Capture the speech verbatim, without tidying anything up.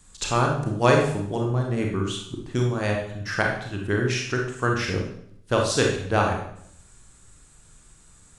time, the wife of one of my neighbors, with whom I had contracted a very strict friendship, fell sick and died.